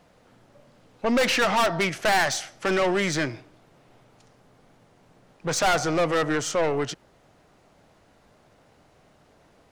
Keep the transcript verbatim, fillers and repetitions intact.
What makes your heart beat fast for no reason besides the lover of your soul, which